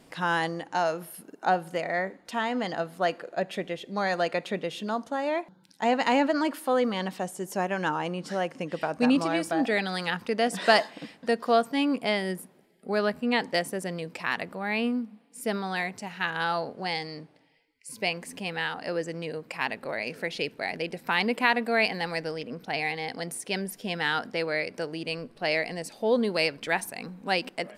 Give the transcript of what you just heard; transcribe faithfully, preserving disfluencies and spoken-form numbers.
con of of their time and of like a tradition, more like a traditional player. I haven't I haven't like fully manifested, so I don't know. I need to like think about that. We need more, to do some journaling after this. But the cool thing is we're looking at this as a new category, similar to how when Spanx came out, it was a new category for shapewear. They defined a category and then were the leading player in it. When Skims came out, they were the leading player in this whole new way of dressing. Like,